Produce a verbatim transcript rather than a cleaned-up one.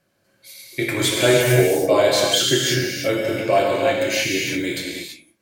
It was paid for by a subscription opened by the Lancashire Committee.